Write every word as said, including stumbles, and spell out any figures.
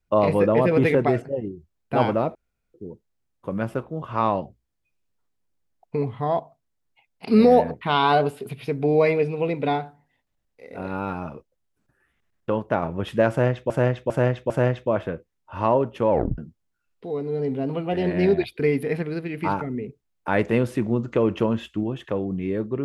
Ó, vou Esse, dar esse uma eu vou ter que. pista pa- desse aí. Não, vou dar Tá. uma pista, pô. Começa com Hal. Com Ro... No... É. Cara, você, você é boa, hein? Mas não vou lembrar. Ah, então tá, vou te dar essa resposta, essa resposta, essa resposta, essa resposta. Hal Jordan. Pô, eu não vou lembrar. Não vou lembrar nenhum É. dos três. Essa pergunta foi difícil pra Ah, mim. aí tem o segundo, que é o John Stewart, que é o negro.